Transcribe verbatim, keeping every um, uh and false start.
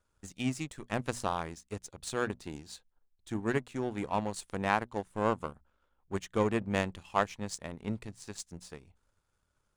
It is easy to emphasize its absurdities, to ridicule the almost fanatical fervor which goaded men to harshness and inconsistency.